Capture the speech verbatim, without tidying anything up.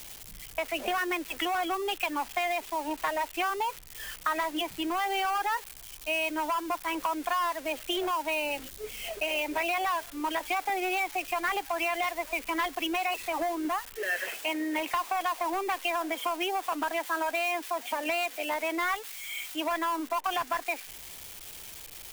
Efectivamente, Club Alumni que nos cede sus instalaciones. A las diecinueve horas eh, nos vamos a encontrar vecinos de... Eh, en realidad, la, como la ciudad está dividida en seccionales, podría hablar de seccional primera y segunda. Claro. En el caso de la segunda, que es donde yo vivo, son Barrio San Lorenzo, Chalet, El Arenal, y bueno, un poco la parte...